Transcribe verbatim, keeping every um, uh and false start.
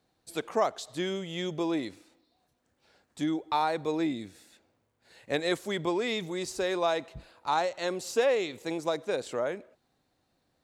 It's the crux. Do you believe? Do I believe? And if we believe, we say like, I am saved. Things like this, right?